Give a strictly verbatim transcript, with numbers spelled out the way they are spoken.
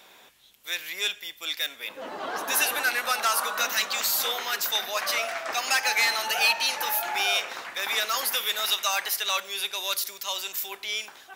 where real people can win. So this has been Anirban Dasgupta. Thank you so much for watching. Come back again on the eighteenth of May, where we announce the winners of the Artist Allowed Music Awards two thousand fourteen.